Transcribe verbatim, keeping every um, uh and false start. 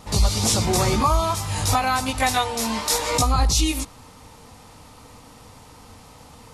Dumating sa buhay mo, marami ka ng mga achievements.